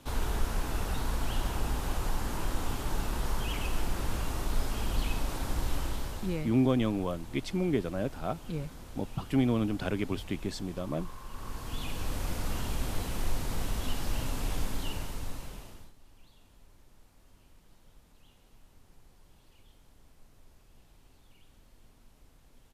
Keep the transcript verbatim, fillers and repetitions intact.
예. 윤건영 의원, 이게 친문계잖아요, 다. 예. 뭐 박주민 의원은 좀 다르게 볼 수도 있겠습니다만.